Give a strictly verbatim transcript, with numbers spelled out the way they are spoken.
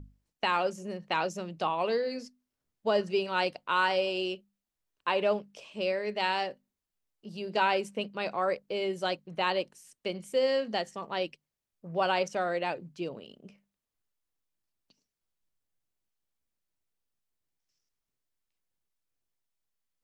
thousands and thousands of dollars was being like, I I don't care that you guys think my art is like that expensive. That's not like what I started out doing.